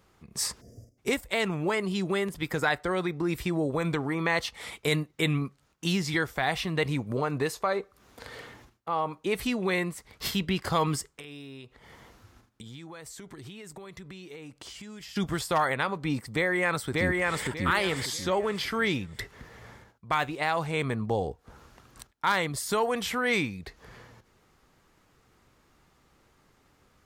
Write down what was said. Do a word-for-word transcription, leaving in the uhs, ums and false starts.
If and when he wins, because I thoroughly believe he will win the rematch in, in easier fashion than he won this fight. Um, if he wins, he becomes a U S super. He is going to be a huge superstar, and I'm gonna be very honest with you. Very honest with you. I am so intrigued by the Al Haymon bull. I am so intrigued.